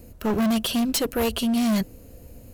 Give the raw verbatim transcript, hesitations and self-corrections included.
but when it came to breaking in,